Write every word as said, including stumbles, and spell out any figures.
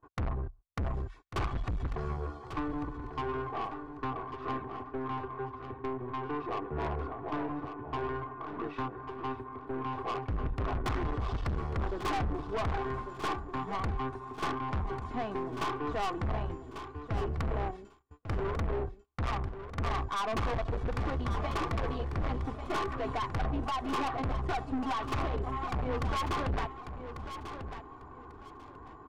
Charlie Angel, Charlie Stone. I don't know if it's a pretty face, pretty expensive taste. They got everybody wanting to touch me like taste. Feels so good like